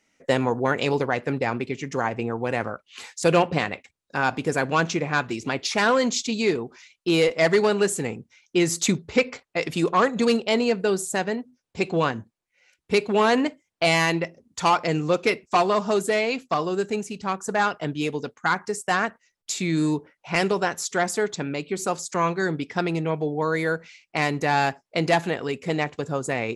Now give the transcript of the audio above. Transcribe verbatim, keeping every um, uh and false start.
them or weren't able to write them down because you're driving or whatever. So don't panic uh, because I want you to have these. My challenge to you, is, everyone listening, is to pick, if you aren't doing any of those seven, pick one. Pick one and talk and look at, follow Jose, follow the things he talks about and be able to practice that to handle that stressor, to make yourself stronger and becoming a noble warrior, and uh, and definitely connect with Jose.